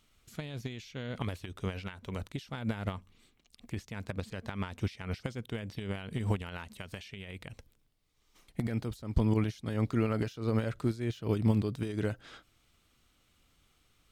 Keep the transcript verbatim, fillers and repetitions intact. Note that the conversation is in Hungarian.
Fejezés, a Mezőköves látogat Kisvárdára. Krisztián, te beszéltél Mátyus János vezetőedzővel, ő hogyan látja az esélyeiket? Igen, több szempontból is nagyon különleges ez a mérkőzés, ahogy mondod, végre